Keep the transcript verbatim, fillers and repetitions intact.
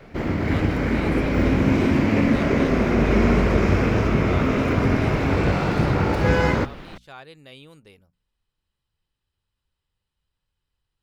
इशारे नेईं होंदे न।